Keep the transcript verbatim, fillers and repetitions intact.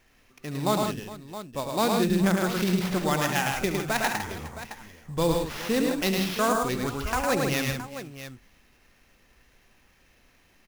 in London, but London never seems to want to have him back. Both Sim and Sharpley were telling him